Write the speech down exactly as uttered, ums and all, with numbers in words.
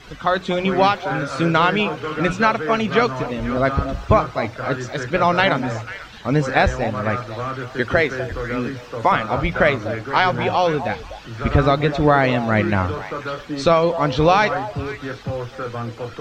the cartoon you watch and the tsunami, and it's not a funny joke to them. You're like, what the fuck? Like, I, I spent all night on this on this essay, and like, you're crazy. And fine, I'll be crazy. I'll be all of that, because I'll get to where I am right now. So, on July